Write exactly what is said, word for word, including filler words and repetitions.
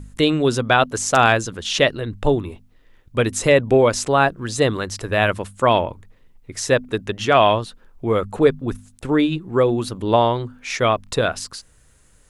thing was about the size of a Shetland pony, but its head bore a slight resemblance to that of a frog, except that the jaws were equipped with three rows of long, sharp tusks.